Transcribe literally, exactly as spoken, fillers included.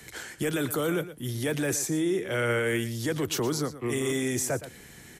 Il y a de l'alcool, il y a de la C, euh, il y a d'autres choses, mmh. et ça